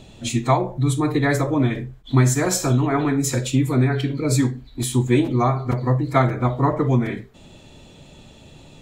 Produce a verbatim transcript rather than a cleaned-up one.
digital dos materiais da Bonéria. Mas essa não é uma iniciativa, né, aqui do Brasil. Isso vem lá da própria Itália, da própria Bonéria.